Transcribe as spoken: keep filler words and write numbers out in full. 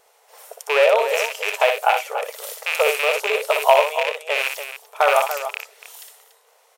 Braille is key-type ASCII writing, so it's mostly of all-mean and pyroxene.